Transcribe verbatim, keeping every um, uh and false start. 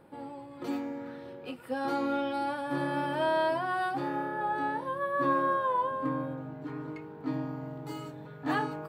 Ikaulah